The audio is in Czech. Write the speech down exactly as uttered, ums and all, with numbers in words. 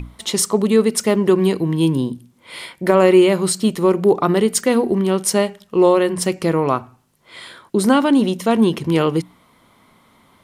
v Českobudějovickém domě umění. Galerie hostí tvorbu amerického umělce Lawrence Carrolla. Uznávaný výtvarník měl